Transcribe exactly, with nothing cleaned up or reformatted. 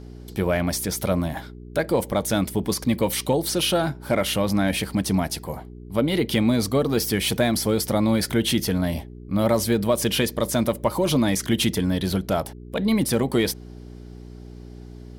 успеваемости страны. Таков процент выпускников школ в США, хорошо знающих математику. В Америке мы с гордостью считаем свою страну исключительной. Но разве двадцать шесть процентов похоже на исключительный результат? Поднимите руку, если...